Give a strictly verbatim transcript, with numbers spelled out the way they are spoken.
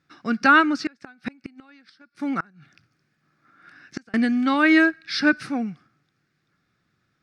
Und da muss ich euch sagen, fängt die neue Schöpfung an. Es ist eine neue Schöpfung.